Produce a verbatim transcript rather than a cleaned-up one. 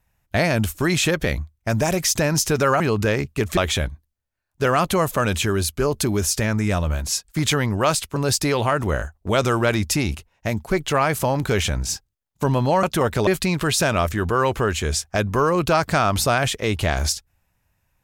And free shipping, and that extends to their Memorial Day Get collection. Their outdoor furniture is built to withstand the elements, featuring rust-proof steel hardware, weather-ready teak, and quick-dry foam cushions. For Memorial Outdoor, fifteen percent off your Burrow purchase at burrow dot com slash acast.